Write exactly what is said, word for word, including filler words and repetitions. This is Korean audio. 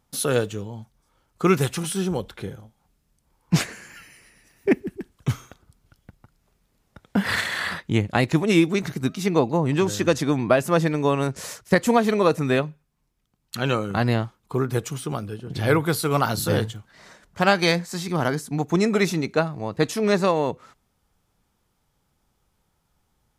써야죠. 글을 대충 쓰시면 어떡해요? 예, 아니 그분이 이분이 그렇게 느끼신 거고 윤정수 씨가 네. 지금 말씀하시는 거는 대충 하시는 것 같은데요? 아니요, 아니요. 글을 대충 쓰면 안 되죠. 자유롭게 쓰거나 안 써야죠. 네. 편하게 쓰시기 바라겠습니다. 뭐 본인 글이시니까 뭐 대충 해서